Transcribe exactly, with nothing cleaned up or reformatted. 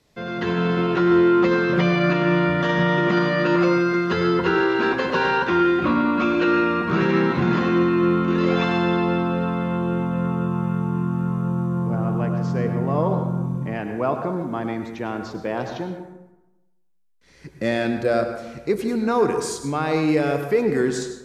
Welcome. My name's John Sebastian. And uh, if you notice, my uh, fingers